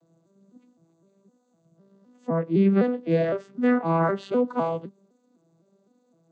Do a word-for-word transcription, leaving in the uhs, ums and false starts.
For even if there are so-called